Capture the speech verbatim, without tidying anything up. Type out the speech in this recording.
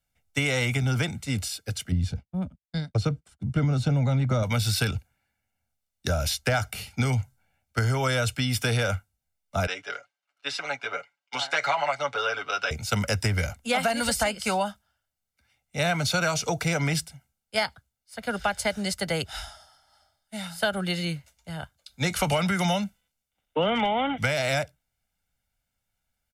det er ikke nødvendigt at spise. Mm. Og så bliver man nødt til nogle gange lige at gøre op med sig selv. Jeg er stærk nu. Behøver jeg at spise det her? Nej, det er ikke det værd. Det er simpelthen ikke det værd. Måske der kommer nok noget bedre i løbet af dagen, som er det værd. Ja, og hvad nu, hvis der ikke gjorde? Ja, men så er det også okay at miste. Ja, så kan du bare tage den næste dag. Ja. Så er du lidt i... Ja. Nick fra Brøndby, godmorgen. Godmorgen. Hvad er